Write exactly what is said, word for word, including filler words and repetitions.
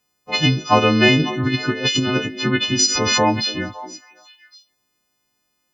and other main recreational activities performed here.